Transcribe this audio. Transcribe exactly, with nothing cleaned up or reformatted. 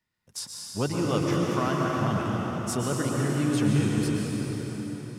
Whether you love true crime or comedy, celebrity interviews or news,